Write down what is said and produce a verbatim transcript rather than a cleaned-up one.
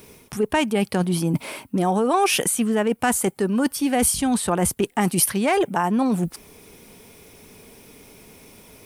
Vous ne pouvez pas être directeur d'usine. Mais en revanche, si vous n'avez pas cette motivation sur l'aspect industriel, bah non, vous